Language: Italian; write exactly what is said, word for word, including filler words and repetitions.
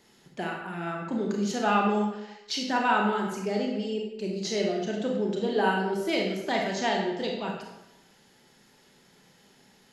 Da, uhm, comunque dicevamo citavamo anzi Gary Vee che diceva a un certo punto dell'anno: "Se non stai facendo tre quatt"